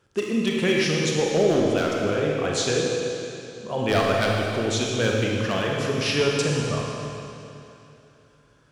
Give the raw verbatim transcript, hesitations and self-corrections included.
The indications were all that way, I said. On the other hand, of course, it may have been crying from sheer temper.